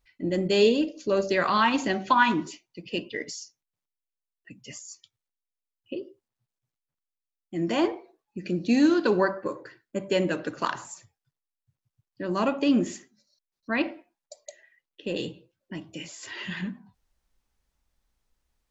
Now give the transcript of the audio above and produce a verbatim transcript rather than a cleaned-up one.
And then they close their eyes and find the characters like this. Okay. And then you can do the workbook at the end of the class. There are a lot of things, right? Okay, like this.